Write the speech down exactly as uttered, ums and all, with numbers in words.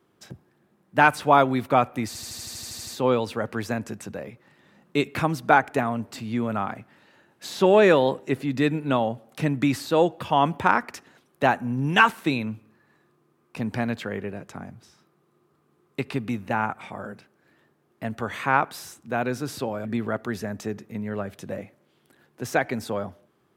That's why we've got these soils represented today. It comes back down to you and I. Soil, if you didn't know, can be so compact that nothing can penetrate it at times. It could be that hard. And perhaps that is a soil to be represented in your life today. The second soil.